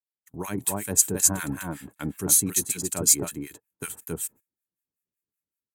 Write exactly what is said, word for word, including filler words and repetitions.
right festered hand, and proceeded to study it. The, the